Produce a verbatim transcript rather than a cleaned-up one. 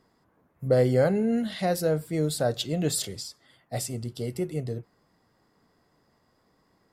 Bayonne has a few such industries, as indicated in the